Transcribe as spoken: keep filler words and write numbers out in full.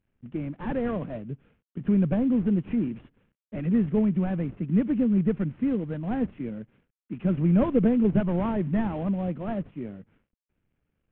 game at Arrowhead between the Bengals and the Chiefs, and it is going to have a significantly different feel than last year because we know the Bengals have arrived now, unlike last year.